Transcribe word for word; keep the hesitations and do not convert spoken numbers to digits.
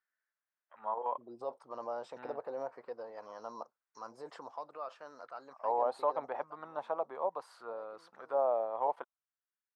ما هو بالظبط، ما انا عشان كده مم. بكلمك في كده، يعني انا ما ما انزلش محاضرة عشان اتعلم حاجة هو بس هو نتيجة كان بيحب للمحاضرة. منة شلبي اه بس آه، اسمه ايه ده، هو في